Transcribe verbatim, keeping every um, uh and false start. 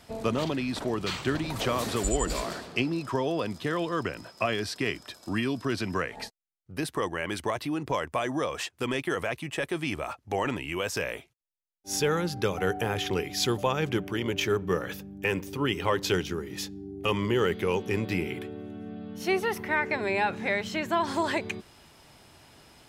The nominees for the Dirty Jobs Award are Amy Kroll and Carol Urban, I Escaped, Real Prison Breaks. This program is brought to you in part by Roche, the maker of Accu-Chek Aviva, born in the U S A. Sarah's daughter Ashley survived a premature birth and three heart surgeries. A miracle indeed. She's just cracking me up here. She's all like,